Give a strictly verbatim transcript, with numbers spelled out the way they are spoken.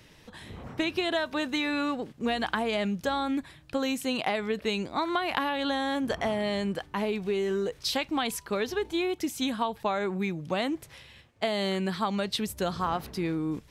Pick it up with you when I am done policing everything on my island, and I will check my scores with you to see how far we went and how much we still have to